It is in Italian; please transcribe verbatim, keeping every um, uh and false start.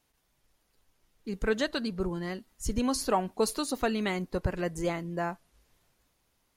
Il progetto di Brunel si dimostrò un costoso fallimento per l'azienda.